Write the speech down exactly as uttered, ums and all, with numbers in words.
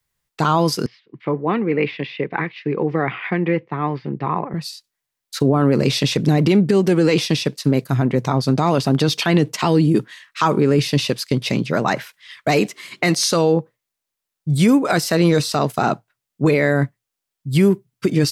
thousands. For one relationship, actually over one hundred thousand dollars to one relationship. Now, I didn't build a relationship to make one hundred thousand dollars. I'm just trying to tell you how relationships can change your life, right? And so you are setting yourself up where you put your